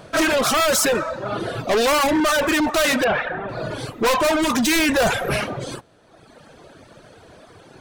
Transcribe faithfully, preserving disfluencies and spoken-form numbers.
الخاسر اللهم أبرم قيده وطوق جيده